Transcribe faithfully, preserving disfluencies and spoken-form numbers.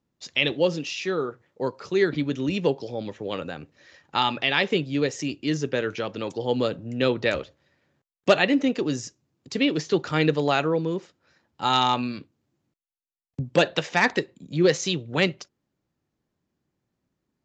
and it wasn't sure or clear he would leave Oklahoma for one of them. Um, and I think U S C is a better job than Oklahoma, no doubt. But I didn't think it was, to me, it was still kind of a lateral move. Um, but the fact that U S C went